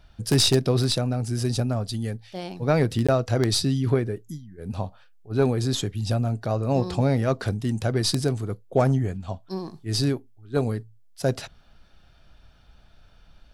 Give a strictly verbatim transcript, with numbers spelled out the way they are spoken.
这些都是相当资深相当有经验。对，我刚刚有提到台北市议会的议员我认为是水平相当高的，那我同样也要肯定台北市政府的官员、嗯、也是我认为在台